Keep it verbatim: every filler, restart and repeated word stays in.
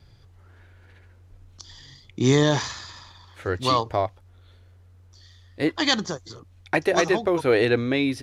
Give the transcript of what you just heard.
Yeah. For a cheap well, pop. It, I gotta tell you something. I did, I did both of it. It amazed,